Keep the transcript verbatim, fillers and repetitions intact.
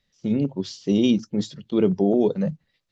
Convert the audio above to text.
cinco, seis, com estrutura boa, né?